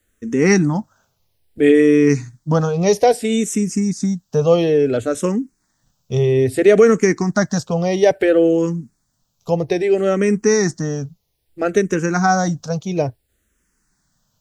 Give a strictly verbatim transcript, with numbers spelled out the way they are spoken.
de él, ¿no? Eh, bueno, en esta sí, sí, sí, sí, te doy eh, la razón. Eh, sería bueno que contactes con ella, pero como te digo nuevamente, este, mantente relajada y tranquila.